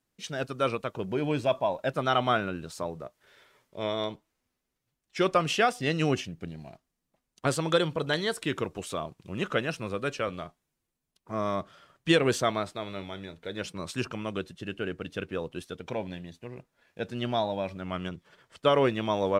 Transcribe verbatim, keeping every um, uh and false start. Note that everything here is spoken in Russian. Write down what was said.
Это даже такой боевой запал. Это нормально для солдат. Что там сейчас, я не очень понимаю. А если мы говорим про донецкие корпуса, у них, конечно, задача одна. Первый самый основной момент, конечно, слишком много этой территории претерпела. То есть это кровная месть уже. Это немаловажный момент. Второй немаловажный